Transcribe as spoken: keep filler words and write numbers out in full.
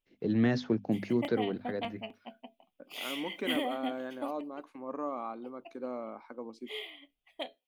الماس والكمبيوتر والحاجات دي. انا ممكن ابقى يعني اقعد معاك في مرة اعلمك كده حاجة بسيطة.